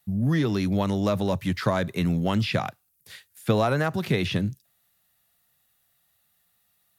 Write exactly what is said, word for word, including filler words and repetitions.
really want to level up your tribe in one shot. Fill out an application.